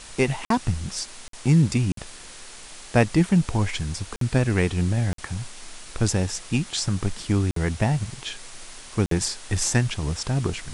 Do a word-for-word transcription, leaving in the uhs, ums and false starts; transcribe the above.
It happens, indeed, that different portions of Confederated America possess each some peculiar advantage for this essential establishment.